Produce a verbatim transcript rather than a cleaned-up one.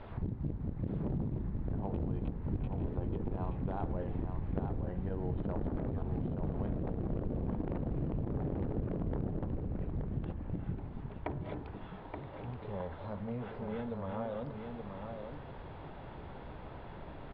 And hopefully, hopefully I get down that way, down that way, and get a little shelter, get a little shelter away. Okay, I've made it to the end of my island. The end of my island.